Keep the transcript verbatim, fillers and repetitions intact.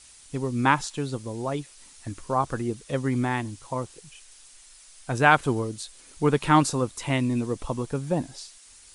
They were masters of the life and property of every man in Carthage, as afterwards were the Council of Ten in the Republic of Venice.